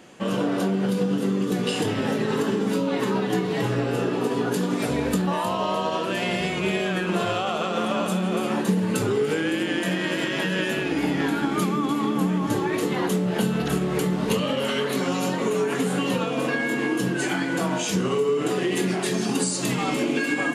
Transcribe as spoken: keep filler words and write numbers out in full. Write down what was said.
Surely to see